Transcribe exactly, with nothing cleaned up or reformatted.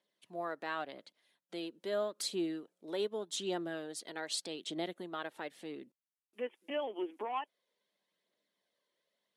more about it. The bill to label G M Os in our state, genetically modified food. This bill was brought